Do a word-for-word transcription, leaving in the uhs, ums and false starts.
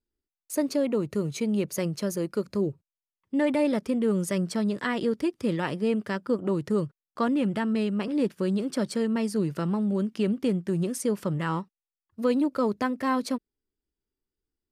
Sân chơi đổi thưởng chuyên nghiệp dành cho giới cược thủ. Nơi đây là thiên đường dành cho những ai yêu thích thể loại game cá cược đổi thưởng, có niềm đam mê mãnh liệt với những trò chơi may rủi và mong muốn kiếm tiền từ những siêu phẩm đó. Với nhu cầu tăng cao trong